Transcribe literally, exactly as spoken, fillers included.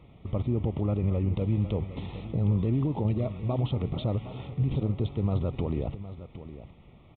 el Partido Popular en el Ayuntamiento de Vigo, y con ella vamos a repasar diferentes temas de actualidad.